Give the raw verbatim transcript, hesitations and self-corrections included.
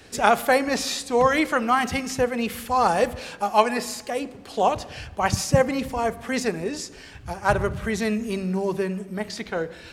It's a famous story from nineteen seventy-five uh, of an escape plot by seventy-five prisoners uh, out of a prison in northern Mexico.